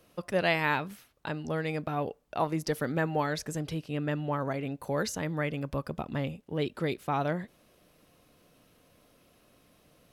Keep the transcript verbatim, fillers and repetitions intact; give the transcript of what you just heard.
book that I have, I'm learning about all these different memoirs because I'm taking a memoir writing course. I'm writing a book about my late great father.